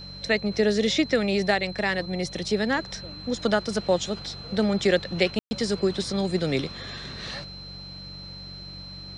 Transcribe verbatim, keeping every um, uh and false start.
Ответните разрешителни, издаден крайен административен акт, господата започват да монтират декингите, за които са уведомили.